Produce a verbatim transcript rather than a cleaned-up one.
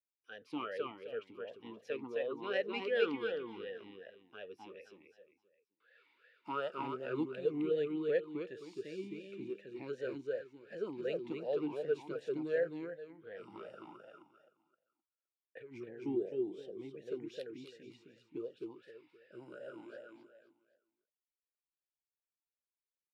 I'm sorry, sorry, first of all. And second of all, go ahead and make your own. Yeah, I would say that. I looked at it really quick, quick to see, because it has a, has a link to all the other stuff in there. Rules, so maybe some species.